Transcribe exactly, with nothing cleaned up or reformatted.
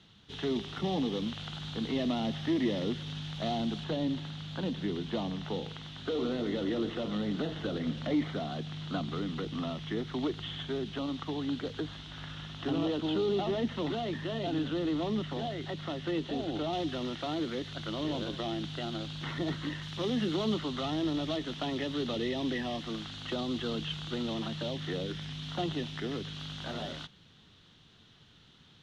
to corner them in E M I Studios and obtained an interview with John and Paul. So there we go, the Yellow Submarine best-selling A-side number in Britain last year, for which, uh, John and Paul, you get this. And we are truly oh, grateful. Great, great. That is really wonderful. Great. X I C, it's inscribed oh. on the side of it. That's another yeah. one for Brian's piano. Well, this is wonderful, Brian, and I'd like to thank everybody on behalf of John, George, Ringo, and myself. Yes. Thank you. Good. All right.